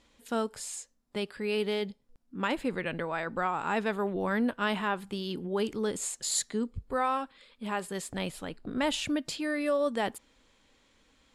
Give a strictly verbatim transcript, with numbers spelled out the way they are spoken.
Folks, they created my favorite underwire bra I've ever worn. I have the weightless scoop bra. It has this nice like mesh material that's